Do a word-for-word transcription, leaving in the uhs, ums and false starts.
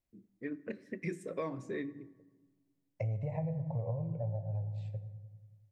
ايه ال- إيه السبع مثاني دي؟ هي دي حاجة في القرآن، أنا أنا مش فاكر.